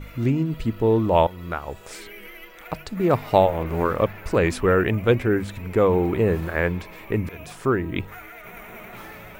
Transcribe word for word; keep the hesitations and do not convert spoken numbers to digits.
Lean people, long mouths. Ought to be a hall or a place where inventors can go in and invent free.